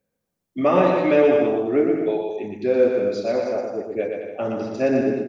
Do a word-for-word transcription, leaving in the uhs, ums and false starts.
Mike Melville grew up in Durban, South Africa, and attended